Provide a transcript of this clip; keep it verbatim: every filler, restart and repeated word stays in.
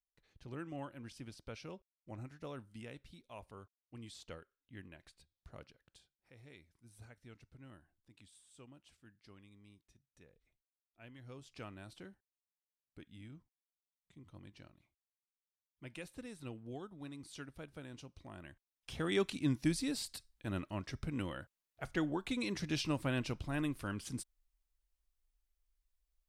to learn more and receive a special one hundred dollars V I P offer when you start your next project. Hey, hey, this is Hack the Entrepreneur. Thank you so much for joining me today. I'm your host, John Naster, but you can call me Johnny. My guest today is an award-winning certified financial planner, karaoke enthusiast, and an entrepreneur. After working in traditional financial planning firms since